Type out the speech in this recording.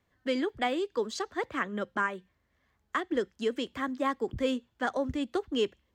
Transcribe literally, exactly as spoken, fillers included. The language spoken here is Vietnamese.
vì lúc đấy cũng sắp hết hạn nộp bài. Áp lực giữa việc tham gia cuộc thi và ôn thi tốt nghiệp